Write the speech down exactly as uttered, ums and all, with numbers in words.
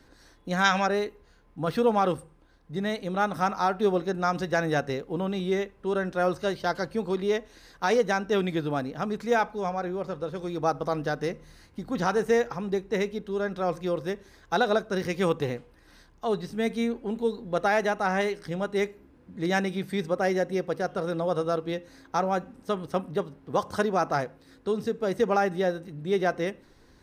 यहाँ हमारे मशहूर व मारूफ जिन्हें Imran Khan R T O बोल के नाम से जाने जाते हैं, उन्होंने ये टूर एंड ट्रैवल्स का शाखा क्यों खोली है, आइए जानते हैं उन्हीं की ज़ुबानी। हम इसलिए आपको हमारे व्यूअर्स और दर्शकों को ये बात बताना चाहते हैं कि कुछ हादसे हम देखते हैं कि टूर एंड ट्रैवल्स की ओर से अलग अलग तरीके के होते हैं, और जिसमें कि उनको बताया जाता है कीमत एक, ले जाने की फ़ीस बताई जाती है पचहत्तर से नब्बे हज़ार रुपये, और वहाँ सब सब जब वक्त करीब आता है तो उनसे पैसे बढ़ाए दिया दिए जाते हैं